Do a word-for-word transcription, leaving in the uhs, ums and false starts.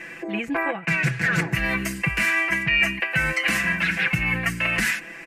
Lesen vor.